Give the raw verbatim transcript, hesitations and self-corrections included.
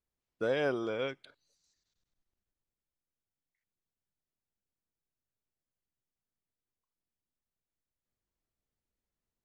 Cê é louco.